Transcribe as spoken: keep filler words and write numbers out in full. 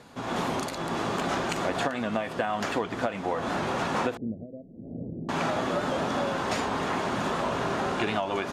by turning the knife down toward the cutting board. Lifting the head up. Getting all the way through.